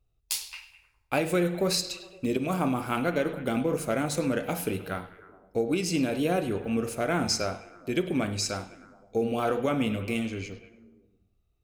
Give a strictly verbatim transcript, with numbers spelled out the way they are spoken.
Ivory Coast ni rimwe aha mahanga agarikugamba Orufaransa omuri Afrika, obwo izina ryaryo omu Rufaransa ririkumanyisa omwaro gw'amaino g'enjojo.